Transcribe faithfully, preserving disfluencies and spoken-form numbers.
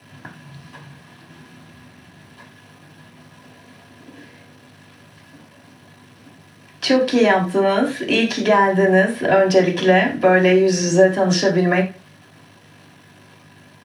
Çok iyi yaptınız. İyi ki geldiniz. Öncelikle böyle yüz yüze tanışabilmek